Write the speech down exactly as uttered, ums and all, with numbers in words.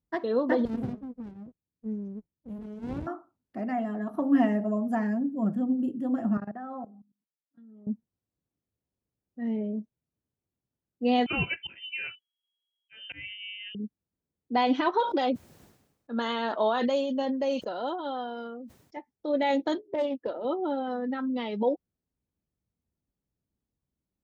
Tách Kiểu, bây tách giờ ừm. Đó, cái này là nó không hề có bóng dáng của thương bị thương mại hóa đâu. Ừm. Thì nghe Ừm. Đang háo hức đây. Mà ủa đi nên đi cỡ, ơ chắc tôi đang tính đi cỡ, ơ, năm ngày bốn